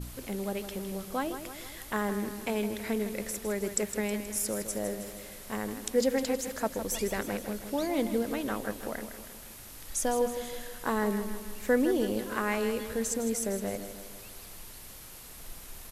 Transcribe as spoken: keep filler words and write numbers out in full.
and what it can look like, um, and kind of explore the different sorts of, um, the different types of couples who that might work for and who it might not work for. So um, for me, I personally serve it